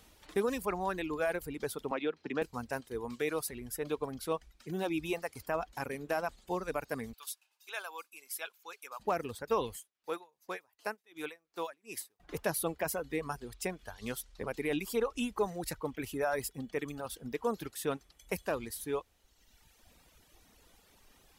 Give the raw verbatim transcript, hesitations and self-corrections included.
Según informó en el lugar Felipe Sotomayor, primer comandante de bomberos, el incendio comenzó en una vivienda que estaba arrendada por departamentos y la labor inicial fue evacuarlos a todos. El fuego fue bastante violento al inicio. Estas son casas de más de ochenta años, de material ligero y con muchas complejidades en términos de construcción, estableció